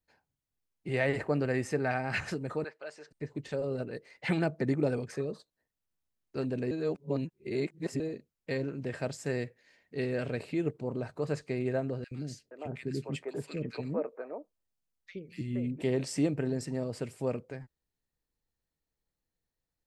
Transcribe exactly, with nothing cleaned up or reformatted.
Y ahí es cuando le dice las mejores frases que he escuchado dar en una película de boxeos, donde le dice un- eh, que decide él dejarse eh, regir por las cosas que dirán los demás, porque él es un chico fuerte, ¿no? Sí, Y que él siempre le ha enseñado a ser fuerte.